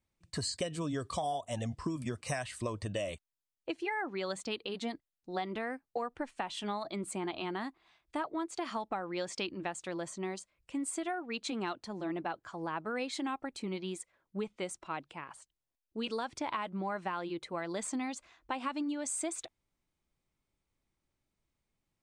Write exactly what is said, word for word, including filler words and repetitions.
to schedule your call and improve your cash flow today. If you're a real estate agent, lender, or professional in Santa Ana that wants to help our real estate investor listeners, consider reaching out to learn about collaboration opportunities with this podcast. We'd love to add more value to our listeners by having you assist